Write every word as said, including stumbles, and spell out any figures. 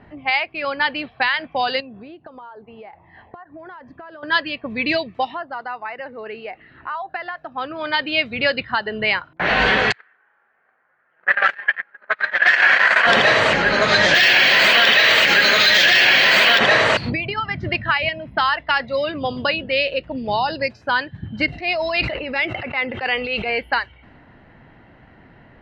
है कि उन्होंने फैन फॉलोइंग भी कमाल दी है, पर हुण अजकल उन्होंने एक वीडियो बहुत ज़्यादा वायरल हो रही है। आओ पहला तुहानू उन्होंने ये वीडियो दिखा देंदे हां। वीडियो विच दिखाए अनुसार काजोल मुंबई दे एक मॉल विच सन जिथे वो एक इवेंट अटेंड करन लई गए सन।